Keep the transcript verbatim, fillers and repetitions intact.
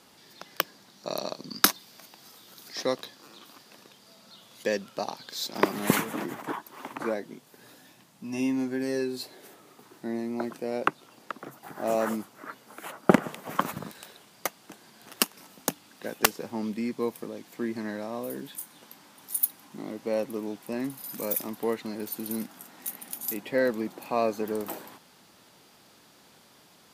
um, truck bed box. I don't know what the exact name of it is or anything like that. Um, got this at Home Depot for like three hundred dollars. Not a bad little thing, but unfortunately this isn't a terribly positive